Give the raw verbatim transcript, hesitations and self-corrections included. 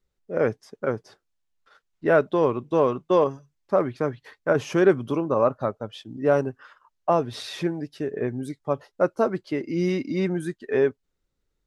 Evet, evet. Ya doğru, doğru, doğru. Tabii ki, tabii ki. Ya şöyle bir durum da var kankam şimdi. Yani abi şimdiki e, müzik par ya tabii ki iyi iyi müzik